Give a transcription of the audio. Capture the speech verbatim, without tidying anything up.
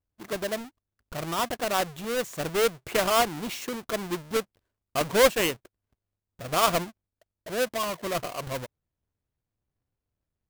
एकदिनं कर्णाटकराज्ये सर्वेभ्यः निःशुल्कं विद्युत् अघोषयत्। तदाहं कोपाकुलः अभवम्।